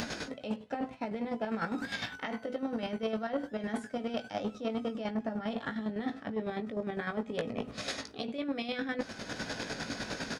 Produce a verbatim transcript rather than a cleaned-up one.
එක්කත් හැදෙන ගමන් ඇත්තටම මේ දේවල් වෙනස් කරේ ඇයි කියන එක ගැන තමයි අහන්න අභිමාන්ට උවමනාව තියෙන්නේ. ඉතින් මේ අහන්න